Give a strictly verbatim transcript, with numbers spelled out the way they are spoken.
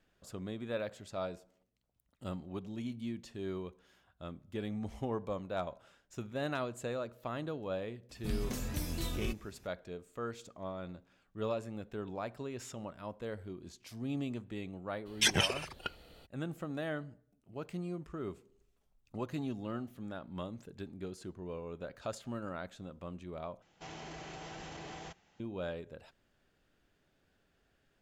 So maybe that exercise um, would lead you to um, getting more bummed out. So then I would say, like, find a way to gain perspective first on realizing that there likely is someone out there who is dreaming of being right where you are. And then from there, what can you improve? What can you learn from that month that didn't go super well, or that customer interaction that bummed you out? New way that